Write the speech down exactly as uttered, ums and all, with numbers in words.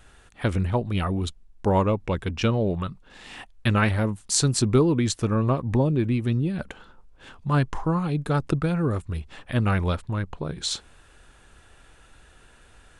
Heaven help me, I was brought up like a gentlewoman, and I have sensibilities that are not blunted even yet. My pride got the better of me, and I left my place.